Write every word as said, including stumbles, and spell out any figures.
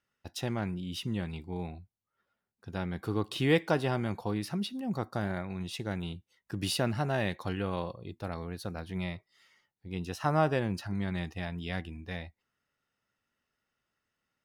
자체만 이십 년이고 그다음에 그거 기획까지 하면 거의 삼십 년 가까운 시간이 그 미션 하나에 걸려 있더라고요. 그래서 나중에 그게 이제 산화되는 장면에 대한 이야기인데